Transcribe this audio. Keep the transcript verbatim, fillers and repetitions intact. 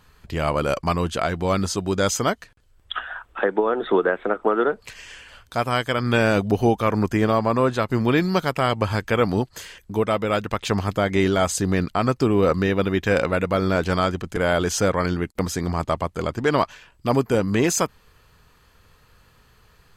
ටියාවල මනෝජ් අයබෝවන් සුබෝදෑසනක්. අයබෝවන් සුබෝදෑසනක් මధుර. කතා කරන්න බොහෝ කරුණු තියෙනවා මනෝජ්. අපි මුලින්ම කතා බහ කරමු ගෝඨාභය රාජපක්ෂ මහතාගේ ඉල්ලාසීමෙන් අනතුරුව මේ වන විට වැඩබලන ජනාධිපතිරයා ලෙස රනිල් වික්‍රමසිංහ මහතා පත් වෙලා තිබෙනවා. නමුත් මේ සත්